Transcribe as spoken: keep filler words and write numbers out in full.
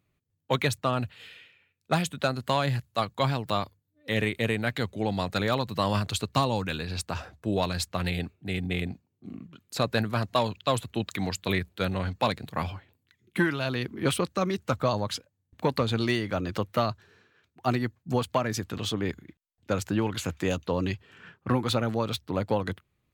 Oikeastaan lähestytään tätä aihetta kahdelta eri, eri näkökulmalta. Eli aloitetaan vähän tuosta taloudellisesta puolesta, niin, niin, niin sä oot tehnyt vähän taustatutkimusta liittyen noihin palkintorahoihin. Kyllä, eli jos ottaa mittakaavaksi kotoisen liigan, niin tota, ainakin vuosi pari sitten tuossa oli tällaista julkista tietoa, niin runkosarjan voitosta tulee kolmekymmentä